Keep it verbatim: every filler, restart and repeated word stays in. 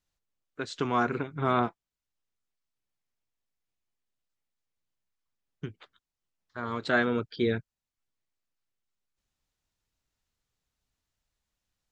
Customer, हाँ। हाँ, वो चाय में मक्खी है।